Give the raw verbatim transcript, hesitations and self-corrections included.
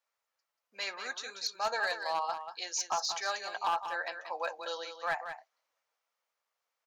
Mayrutu's mother-in-law is Australian author and poet Lily Brett.